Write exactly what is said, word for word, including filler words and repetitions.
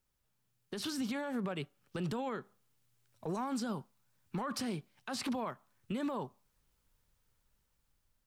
This was the year, everybody. Lindor, Alonso, Marte, Escobar, Nimmo.